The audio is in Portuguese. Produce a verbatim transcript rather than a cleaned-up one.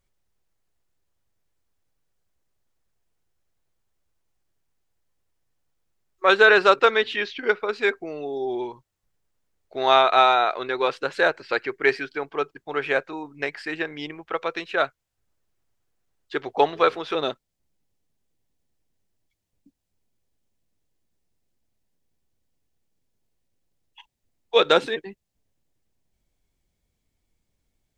Mas era exatamente isso que eu ia fazer com o, com a, a- o negócio da seta. Só que eu preciso ter um pro- projeto, nem que seja mínimo, pra patentear. Tipo, como vai funcionar? Pô, dá sim.